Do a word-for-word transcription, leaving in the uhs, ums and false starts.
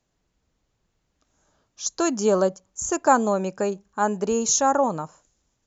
что делать с экономикой андрей шаронов